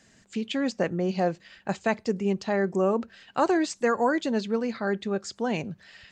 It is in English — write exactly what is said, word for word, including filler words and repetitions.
features that may have affected the entire globe. Others, their origin is really hard to explain.